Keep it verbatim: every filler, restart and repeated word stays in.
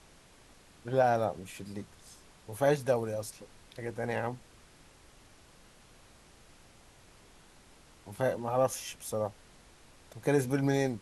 لا لا مش في الليجز، ومفيهاش دوري اصلا. حاجة تانية يا عم. وفا- ما اعرفش بصراحة. طب كان سبيل منين؟